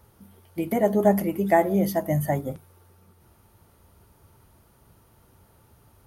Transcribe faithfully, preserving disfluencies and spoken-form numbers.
Literatura kritikari esaten zaie.